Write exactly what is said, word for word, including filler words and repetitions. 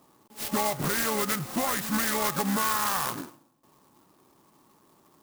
Stop healing and face me like a man!